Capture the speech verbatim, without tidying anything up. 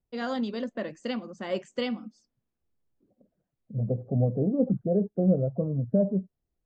llegado a niveles, pero extremos, o sea, extremos. Bueno, pues como te digo, si quieres, puedes hablar con los muchachos